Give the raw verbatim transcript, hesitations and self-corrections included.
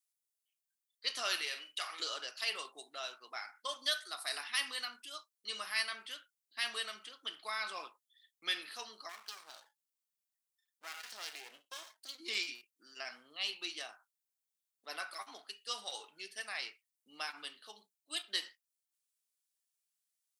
Cái thời điểm chọn lựa để thay đổi cuộc đời của bạn tốt nhất là phải là hai mươi năm trước. Nhưng mà hai năm trước, hai mươi năm trước mình qua rồi, mình không có cơ hội. Và cái thời điểm tốt thứ nhì là ngay bây giờ. Và nó có một cái cơ hội như thế này mà mình không quyết định